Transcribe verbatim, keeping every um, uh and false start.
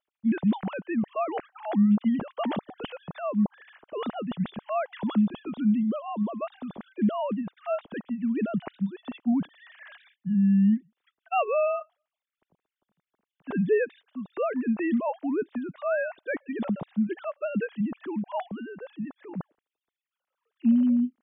mir ist nochmals eben Frage aufgekommen, die ich auch damals noch beschäftigt haben. Daran habe ich mich gefragt, kann man sich versündigen beim Abendmahl? Was ist genau diese drei Aspekte, die du genannt hast, sind richtig gut. Hm, aber sind wir jetzt sozusagen in dem, auch wo du jetzt diese drei Aspekte genannt hast, sind wir gerade bei einer Definition, brauchen wir eine Definition? Hm,